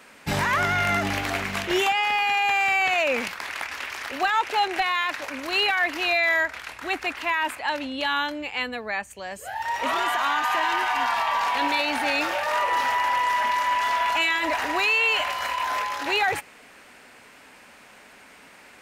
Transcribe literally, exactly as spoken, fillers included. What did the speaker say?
Ah! Yay! Welcome back. We are here with the cast of Young and the Restless. Isn't this awesome? Amazing. And we, we are